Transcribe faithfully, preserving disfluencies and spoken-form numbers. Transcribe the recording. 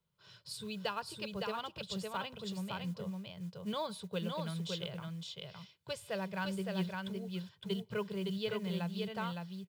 sui dati sui che potevano dati processare, che potevano processare in, quel in quel momento, non su quello, non che, non su quello che non c'era. Questa è la grande, Questa virtù, è la grande virtù del progredire nella vita, nella vita